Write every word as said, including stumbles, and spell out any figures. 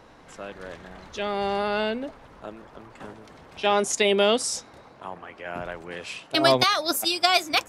Outside right now. John. I'm I'm coming. John Stamos. Oh my God, I wish. And with oh. that, we'll see you guys next.